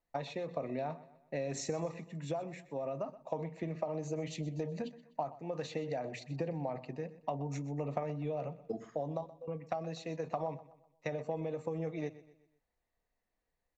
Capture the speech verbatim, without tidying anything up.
Ben şey yaparım ya. E, sinema fikri güzelmiş bu arada. Komik film falan izlemek için gidilebilir. Aklıma da şey gelmişti. Giderim markete. Abur cuburları falan yiyorum. Of. Ondan sonra bir tane de şeyde tamam. Telefon telefon yok.